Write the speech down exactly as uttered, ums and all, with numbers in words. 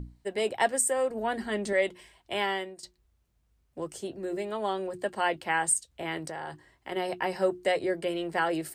the big episode one hundred, and we'll keep moving along with the podcast. And uh, and I, I hope that you're gaining value